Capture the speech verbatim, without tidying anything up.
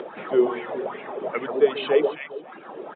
to, I would say, shape